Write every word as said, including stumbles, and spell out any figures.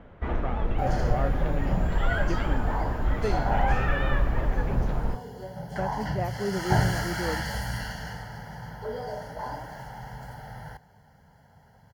There are so many different things out there. That's exactly the reason that we do it.